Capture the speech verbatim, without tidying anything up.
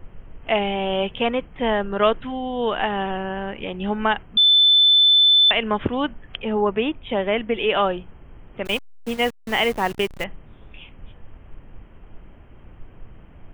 آه كانت آه، مراته، آه يعني هما المفروض هو بيت شغال بالاي اي. تمام. في ناس نقلت على البيت ده.